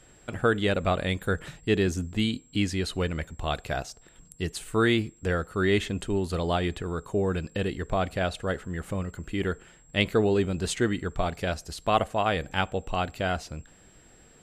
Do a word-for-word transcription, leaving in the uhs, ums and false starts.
haven't heard yet about Anchor, it is the easiest way to make a podcast. It's free. There are creation tools that allow you to record and edit your podcast right from your phone or computer. Anchor will even distribute your podcast to Spotify and Apple Podcasts and